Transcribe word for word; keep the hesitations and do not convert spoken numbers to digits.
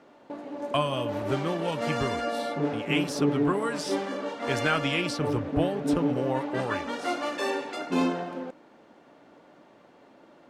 of the Milwaukee Brewers. The ace of the Brewers is now the ace of the Baltimore Orioles.